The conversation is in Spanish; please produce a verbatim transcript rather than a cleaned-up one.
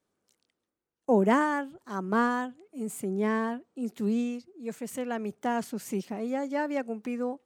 orar, amar, enseñar, instruir y ofrecer la amistad a sus hijas. Ella ya había cumplido